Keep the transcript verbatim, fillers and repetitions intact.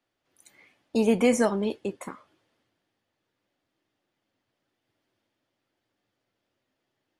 Il est désormais éteint.